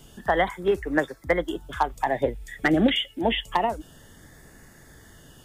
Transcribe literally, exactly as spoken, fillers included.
صلاحيات المجلس البلدي اتخاذ القرار هذا، معناها مش مش قرار